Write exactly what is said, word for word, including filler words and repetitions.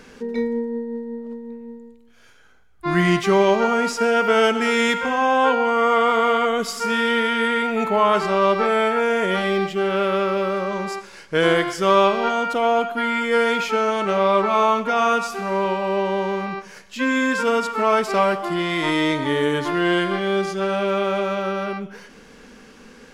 Rejoice, heavenly powers, sing, choirs of angels, exalt all creation around God's throne. Jesus Christ our King is risen.